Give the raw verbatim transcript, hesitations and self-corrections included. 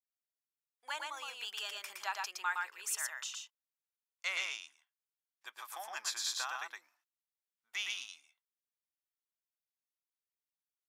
When will you begin conducting market research? A. The performance is starting. B.